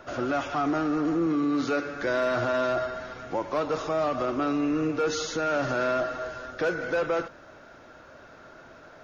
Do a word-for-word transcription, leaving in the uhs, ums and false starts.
أفلح من زكاها وقد خاب من دساها كذبت